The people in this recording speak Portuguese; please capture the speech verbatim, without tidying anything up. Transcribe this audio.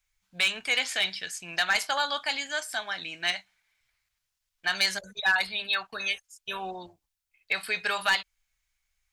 bem interessante, assim, ainda mais pela localização ali, né? Na mesma viagem eu conheci o... Eu fui pro Vale